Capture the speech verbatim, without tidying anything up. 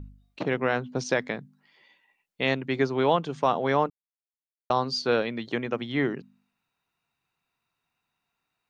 kilograms per second. And because we want to find, we want to answer in the unit of years.